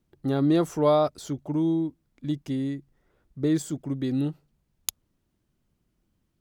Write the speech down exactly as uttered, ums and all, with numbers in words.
Nyam fua sukulu like bei sukulu benu.